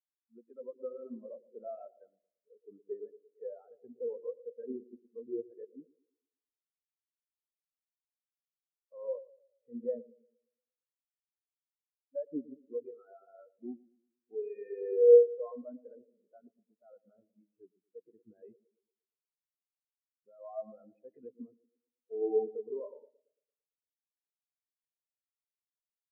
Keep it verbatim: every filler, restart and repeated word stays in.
قبل كده برضه انا لما رحت لا كان كنت هناك عارف انت موضوع السفاري والبيت باجي والحاجات دي. اه كان جامد. طلعت البيت باجي مع جروب، وطبعا بقى انت لابس البتاع اللي في البيت على دماغك دي مش فاكر اسمها ايه، لا مش فاكر اسمها، وتجربه